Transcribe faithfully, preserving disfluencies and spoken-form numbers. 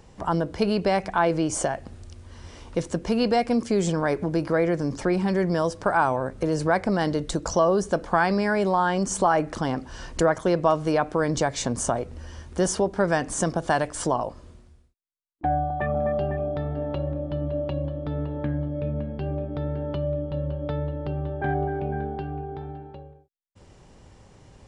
on the piggyback I V set. If the piggyback infusion rate will be greater than three hundred mils per hour, it is recommended to close the primary line slide clamp directly above the upper injection site. This will prevent sympathetic flow.